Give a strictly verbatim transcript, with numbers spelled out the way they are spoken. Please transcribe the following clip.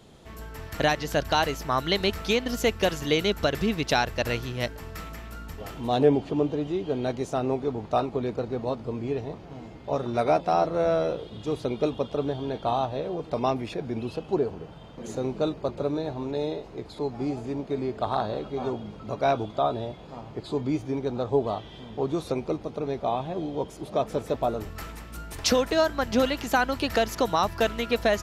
राज्य सरकार इस मामले में केंद्र से कर्ज लेने पर भी विचार कर रही है। माननीय मुख्यमंत्री जी गन्ना किसानों के भुगतान को लेकर के बहुत गंभीर हैं और लगातार जो संकल्प पत्र में हमने कहा है वो तमाम विषय बिंदु से पूरे होंगे। संकल्प पत्र में हमने एक सौ बीस दिन के लिए कहा है कि जो बकाया भुगतान है एक सौ बीस दिन के अंदर होगा और जो संकल्प पत्र में कहा है वो उसका अक्सर से पालन। छोटे और मंझोले किसानों के कर्ज को माफ करने के फैसले